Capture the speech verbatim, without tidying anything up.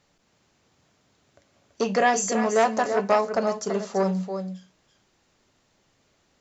игра симулятор рыбалка на телефоне